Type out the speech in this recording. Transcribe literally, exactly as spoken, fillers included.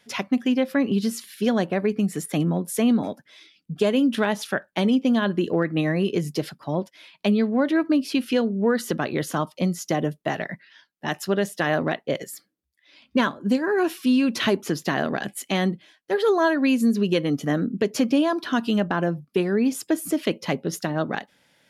technically different. You just feel like everything's the same old, same old. Getting dressed for anything out of the ordinary is difficult, and your wardrobe makes you feel worse about yourself instead of better. That's what a style rut is. Now, there are a few types of style ruts, and there's a lot of reasons we get into them, but today I'm talking about a very specific type of style rut.